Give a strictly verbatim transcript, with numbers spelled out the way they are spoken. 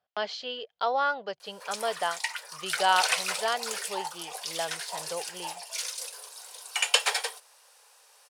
ꯃꯁꯤ ꯑꯋꯥꯡꯕ ꯆꯤꯡ ꯑꯃꯗ ꯕꯤꯘꯥ ꯍꯨꯝꯗ꯭ꯔꯥꯅꯤꯊꯣꯢꯒꯤ ꯂꯝ ꯁꯟꯗꯣꯛꯂꯤ꯫